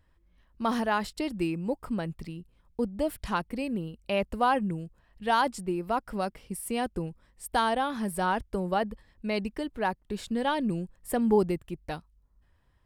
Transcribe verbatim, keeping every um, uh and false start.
ਮਹਾਰਾਸ਼ਟਰ ਦੇ ਮੁੱਖ ਮੰਤਰੀ ਊਧਵ ਠਾਕਰੇ ਨੇ ਐਤਵਾਰ ਨੂੰ ਰਾਜ ਦੇ ਵੱਖ ਵੱਖ ਹਿੱਸਿਆਂ ਤੋਂ ਸਤਾਰਾਂ ਹਜ਼ਾਰ ਤੋਂ ਵੱਧ ਮੈਡੀਕਲ ਪ੍ਰੈਕਟੀਸ਼ਨਰਾਂ ਨੂੰ ਸੰਬੋਧਿਤ ਕੀਤਾ।